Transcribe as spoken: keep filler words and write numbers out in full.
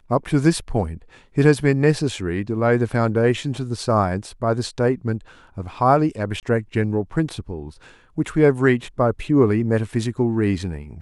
Up to this point, it has been necessary to lay the foundations of the science by the statement of highly abstract general principles, which we have reached by purely metaphysical reasoning.